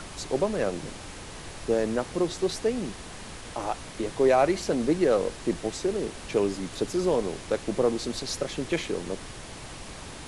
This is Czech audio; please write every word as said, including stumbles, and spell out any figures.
s Aubameyangem. To je naprosto stejný. A jako já, když jsem viděl ty posily Chelsea před sezónou, tak opravdu jsem se strašně těšil na